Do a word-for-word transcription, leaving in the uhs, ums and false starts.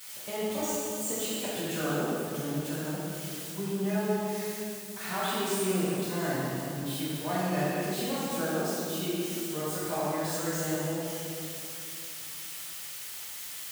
And plus, since she kept a journal, a dream journal, we know how she was feeling at the time. And she was writing that because she was a journalist, and she wrote her Collier, for example.